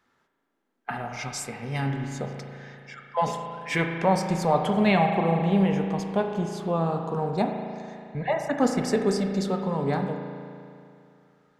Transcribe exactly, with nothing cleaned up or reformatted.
Alors, j'en sais rien d'où ils sortent. Je pense, je pense qu'ils sont en tournée en Colombie, mais je pense pas qu'ils soient colombiens. Mais c'est possible, c'est possible qu'ils soient colombiens. Donc.